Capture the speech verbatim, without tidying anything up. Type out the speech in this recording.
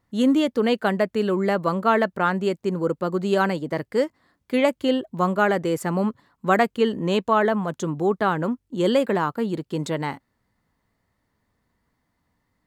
இந்தியத் துணைக் கண்டத்திலுள்ள வங்காளப் பிராந்தியத்தின் ஒரு பகுதியான இதற்கு, கிழக்கில் வங்காளதேசமும், வடக்கில் நேபாளம் மற்றும் பூட்டானும் எல்லைகளாக இருக்கின்றன.